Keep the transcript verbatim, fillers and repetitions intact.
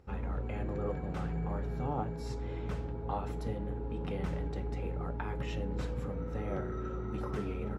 our analytical mind. Our thoughts often begin and dictate our actions. From there, we create our